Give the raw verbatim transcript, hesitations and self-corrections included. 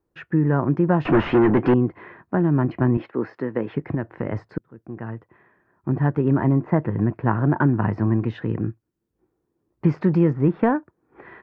Spüler und die Waschmaschine bedient, weil er manchmal nicht wusste, welche Knöpfe es zu drücken galt, und hatte ihm einen Zettel mit klaren Anweisungen geschrieben. »Bist du dir sicher?«